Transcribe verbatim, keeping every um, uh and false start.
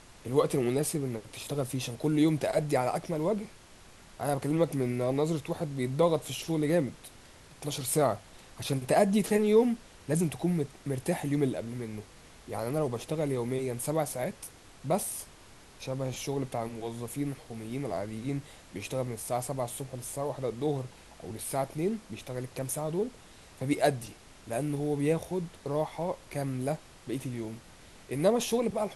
الوقت المناسب انك تشتغل فيه عشان كل يوم تأدي على اكمل وجه. انا بكلمك من نظرة واحد بيتضغط في الشغل جامد اتناشر ساعة. عشان تأدي تاني يوم لازم تكون مت- مرتاح اليوم اللي قبل منه. يعني انا لو بشتغل يوميا سبع ساعات بس، شبه الشغل بتاع الموظفين الحكوميين العاديين، بيشتغل من الساعة سبعة الصبح للساعة واحدة الظهر أو للساعة اتنين، بيشتغل الكام ساعة دول فبيأدي، لأن هو بياخد راحة كاملة بقية اليوم. إنما الشغل بقى